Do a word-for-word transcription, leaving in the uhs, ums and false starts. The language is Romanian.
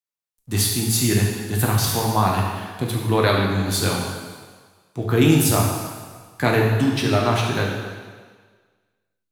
de sfințire, de transformare pentru gloria lui Dumnezeu. Pocăința care duce la nașterea